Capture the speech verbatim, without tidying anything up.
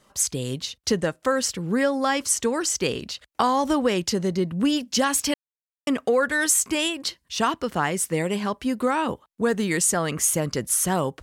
stage to the first real-life store stage, all the way to the did we just hit an order stage. Shopify's there to help you grow. Whether you're selling scented soap